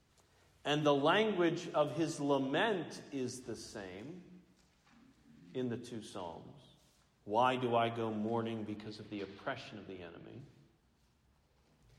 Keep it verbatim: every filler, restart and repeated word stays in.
And the language of his lament is the same in the two Psalms. Why do I go mourning because of the oppression of the enemy?